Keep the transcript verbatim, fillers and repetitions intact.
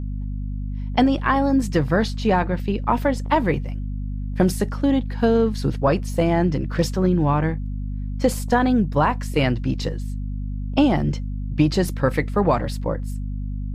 And the island's diverse geography offers everything, from secluded coves with white sand and crystalline water to stunning black sand beaches, and beaches perfect for water sports.